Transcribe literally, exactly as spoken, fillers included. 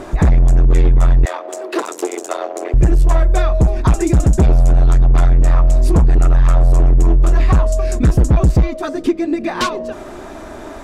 I ain't on the way right now. With the cops ain't up, we ain't finna swerve out. I be on the beach, feeling like I'm burned out. Smoking on the house, on the roof of the house. Master Roshi tried to kick a nigga out.